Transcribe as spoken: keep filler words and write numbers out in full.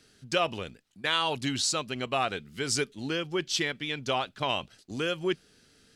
Dublin, now do something about it. Visit live with champion dot com. Live with